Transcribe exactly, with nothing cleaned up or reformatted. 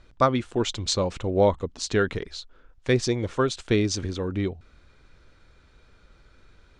Bobby forced himself to walk up the staircase, facing the first phase of his ordeal.